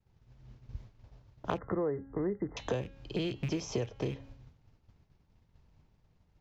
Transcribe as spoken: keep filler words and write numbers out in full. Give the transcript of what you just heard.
открой выпечка и десерты